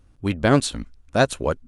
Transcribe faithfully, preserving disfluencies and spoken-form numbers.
We'd bounce him, that's what.